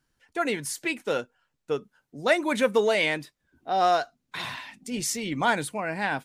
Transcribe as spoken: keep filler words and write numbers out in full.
don't even speak the the language of the land. Uh, D C minus one and a half.